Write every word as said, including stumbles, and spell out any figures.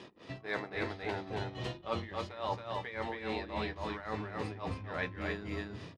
examination of yourself, family, and all your surroundings, helping your ideas.